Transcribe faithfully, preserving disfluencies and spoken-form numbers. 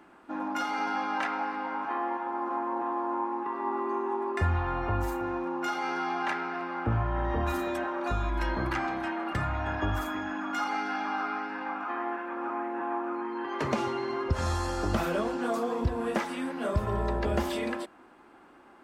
I don't know if you know, but you